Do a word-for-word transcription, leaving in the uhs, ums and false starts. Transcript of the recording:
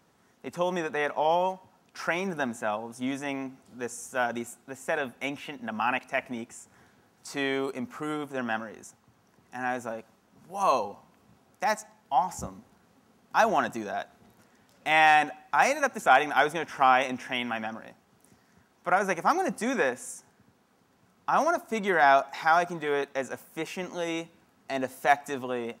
They told me that they had all trained themselves using this, uh, these, this set of ancient mnemonic techniques to improve their memories. And I was like, whoa, that's awesome. I want to do that. And I ended up deciding that I was going to try and train my memory. But I was like, if I'm going to do this, I want to figure out how I can do it as efficiently and effectively